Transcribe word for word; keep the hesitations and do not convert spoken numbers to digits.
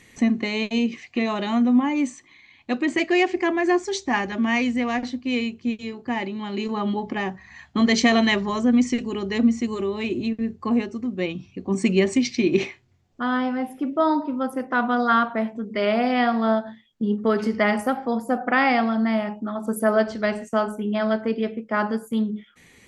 sentei, fiquei orando, mas eu pensei que eu ia ficar mais assustada, mas eu acho que, que o carinho ali, o amor para não deixar ela nervosa, me segurou, Deus me segurou e, e correu tudo bem. Eu consegui assistir. Ai, mas que bom que você estava lá perto dela e pôde dar essa força para ela, né? Nossa, se ela tivesse sozinha, ela teria ficado assim